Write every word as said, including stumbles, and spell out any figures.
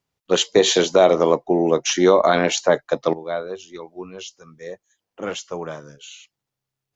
Les peces d'art de la col·lecció han estat catalogades i algunes també restaurades.